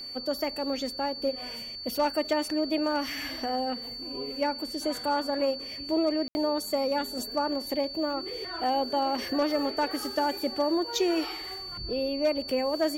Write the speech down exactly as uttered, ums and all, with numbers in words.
To sve može staviti. Svaka čast ljudima, jako su se iskazali, puno ljudi nose, ja sam stvarno sretna da možemo takve situacije pomoći i velike je odaziv.